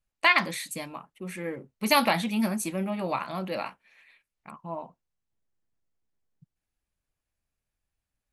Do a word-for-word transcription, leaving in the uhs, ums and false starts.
大的时间嘛，就是不像短视频可能几分钟就完了，对吧？然后。